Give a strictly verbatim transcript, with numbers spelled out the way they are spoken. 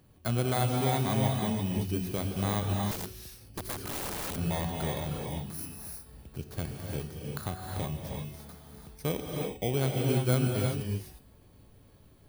En de laatste aan amakan Musa naam Marker detected cut content. So all we have to do then is